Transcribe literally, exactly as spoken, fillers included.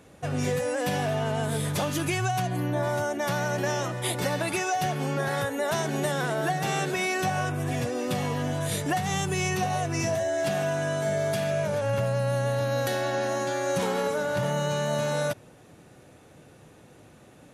Yeah. Don't you give up, no, no, no. Never give up, no, no, no. Let me love you. Let me love you.